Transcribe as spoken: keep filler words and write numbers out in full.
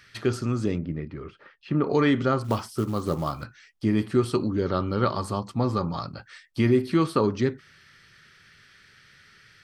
başkasını zengin ediyoruz. Şimdi orayı biraz bastırma zamanı. Gerekiyorsa uyaranları azaltma zamanı. Gerekiyorsa o cep